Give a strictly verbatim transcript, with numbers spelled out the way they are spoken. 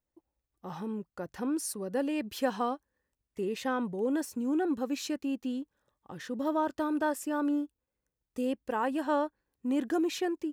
अहं कथं स्वदलेभ्यः तेषां बोनस् न्यूनं भविष्यतीति अशुभवार्तां दास्यामि? ते प्रायः निर्गमिष्यन्ति।